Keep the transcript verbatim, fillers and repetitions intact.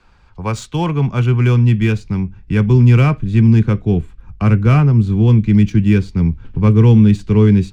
Восторгом оживлен небесным, я был не раб земных оков, органом звонким и чудесным в огромной стройности